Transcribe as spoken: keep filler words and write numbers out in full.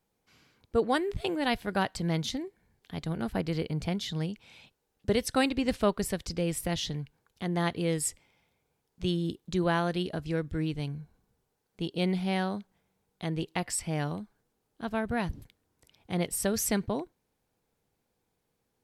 But one thing that I forgot to mention, I don't know if I did it intentionally, but it's going to be the focus of today's session, and that is the duality of your breathing, the inhale and the exhale of our breath. And it's so simple.